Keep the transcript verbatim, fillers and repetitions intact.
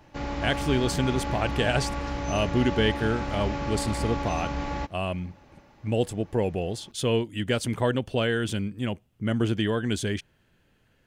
actually listen to this podcast. Uh, Budda Baker uh, listens to the pod. Um, multiple Pro Bowls. So you've got some Cardinal players and, you know, members of the organization.